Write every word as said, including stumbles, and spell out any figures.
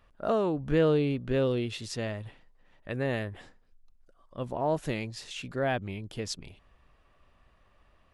"Oh, Billy, Billy," she said. And then, of all things, she grabbed me and kissed me.